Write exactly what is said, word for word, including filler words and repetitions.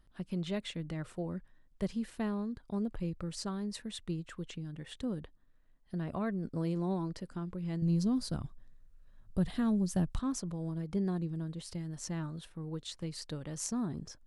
I conjectured, therefore, that he found on the paper signs for speech which he understood, and I ardently longed to comprehend these also. But how was that possible when I did not even understand the sounds for which they stood as signs?